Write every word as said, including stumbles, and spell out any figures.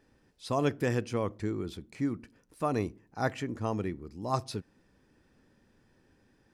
Sonic the Hedgehog two is a cute, funny action comedy with lots of